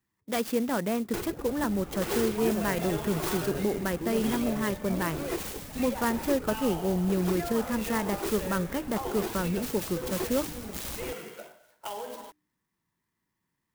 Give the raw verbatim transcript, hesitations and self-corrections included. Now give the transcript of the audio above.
Đại chiến đỏ đen thực chất cũng là một trò chơi game bài đổi thưởng sử dụng bộ bài tây năm mươi hai quân bài. Một ván chơi có thể gồm nhiều người chơi tham gia đặt cược bằng cách đặt cược vào những cuộc cược cho trước.